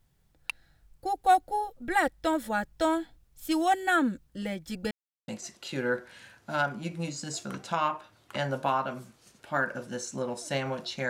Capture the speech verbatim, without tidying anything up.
Makes it cuter. Um, you can use this for the top and the bottom part of this little sandwich here.